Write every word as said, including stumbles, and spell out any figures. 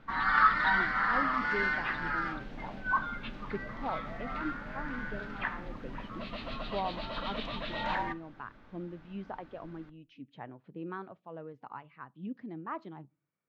How you do that you don't know. Because if I'm currently getting my validation from other people telling me on back, from the views that I get on my YouTube channel, for the amount of followers that I have, you can imagine I've